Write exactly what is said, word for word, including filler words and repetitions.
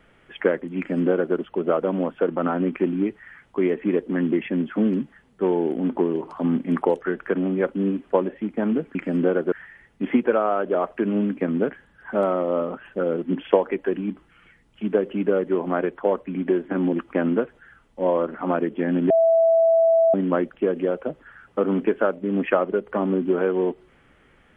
strategy के अंदर अगर उसको ज़्यादा मुअस्सर बनाने के लिए कोई ऐसी रिकमेंडेशंस हुई तो उनको हम इनकॉर्पोरेट कर लेंगे अपनी पॉलिसी के अंदर के अंदर अगर इसी तरह आज आफ्टरनून के अंदर सौ के करीब चीदा चीदा जो हमारे थॉट लीडर्स हैं मुल्क के अंदर और हमारे जर्नलिस्ट को इनवाइट किया गया था और उनके साथ भी मुशावरत का अमल जो है वो